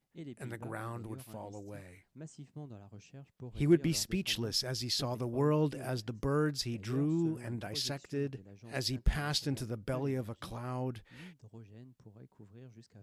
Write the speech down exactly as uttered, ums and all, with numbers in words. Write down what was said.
and the ground would fall away. He would be speechless as he saw the world, as the birds he drew and dissected, as he passed into the belly of a cloud.